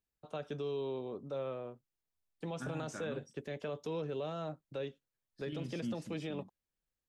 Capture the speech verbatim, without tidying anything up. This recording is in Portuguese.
ataque do, da, que mostra Ah, na tá. série, Não. que tem aquela torre lá, daí, daí tanto Sim, que eles sim, estão sim, fugindo sim.